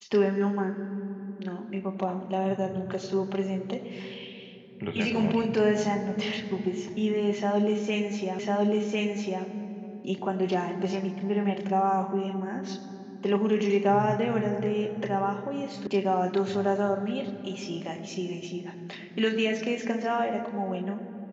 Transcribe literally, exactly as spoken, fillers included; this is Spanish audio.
Estuve mi mamá, no, mi papá, la verdad, nunca estuvo presente. Lo Y llegó siento un mucho. punto de esa, no te preocupes, y de esa adolescencia, esa adolescencia, y cuando ya empecé mi primer trabajo y demás, te lo juro, yo llegaba de horas de trabajo y esto, llegaba dos horas a dormir y siga, y siga, y siga. Y los días que descansaba era como, bueno,